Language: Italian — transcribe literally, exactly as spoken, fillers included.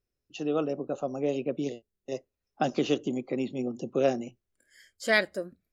succedeva all'epoca fa magari capire anche certi meccanismi contemporanei. Certo,